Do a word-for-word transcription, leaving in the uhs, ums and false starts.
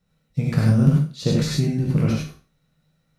En Canadá se extiende por las